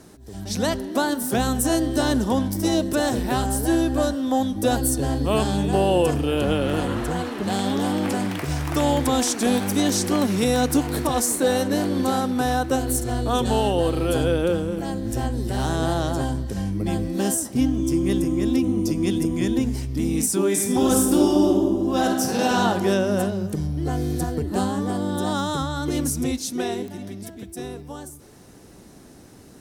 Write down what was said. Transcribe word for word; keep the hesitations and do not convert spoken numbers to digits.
Schlägt beim Fernsehen dein Hund dir beherzt übern Mund, erzähl Amore. Thomas steht Würstel her, du kannst eh nimmer mehr, erzähl Amore. Ja, nimm es hin, Dingelingeling, Dingelingeling, dies so ist musst du ertragen. Nimm's mit, schmeck, bitte, bitte, was